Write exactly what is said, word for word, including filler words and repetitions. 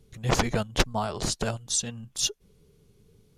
Significant milestone since.